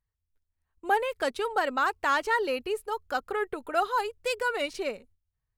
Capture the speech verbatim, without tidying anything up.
મને કચુંબરમાં તાજા લેટીસનો કકરો ટુકડો હોય તે ગમે છે.